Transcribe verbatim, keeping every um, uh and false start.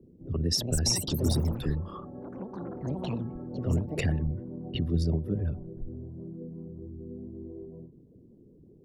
dans l'espace qui vous entoure, dans le calme qui vous enveloppe.